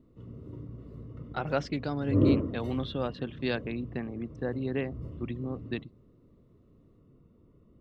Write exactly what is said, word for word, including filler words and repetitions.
Argazki kamerekin egun osoa selfieak egiten ibiltzeari ere turismo deritzo.